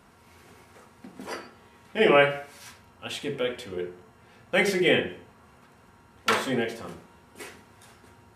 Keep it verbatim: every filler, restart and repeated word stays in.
Anyway, I should get back to it. Thanks again. I'll see you next time.